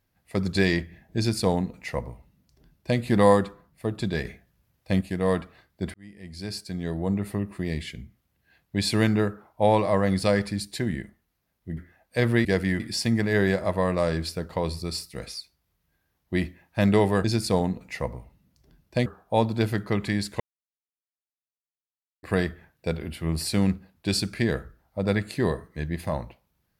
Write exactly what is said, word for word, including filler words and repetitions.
for the day is its own trouble. Thank you, Lord, for today. Thank you, Lord, that we exist in your wonderful creation. We surrender all our anxieties to you. We every give you single area of our lives that causes us stress. We hand over is its own trouble. Thank you for all the difficulties. Pray that it will soon disappear or that a cure may be found.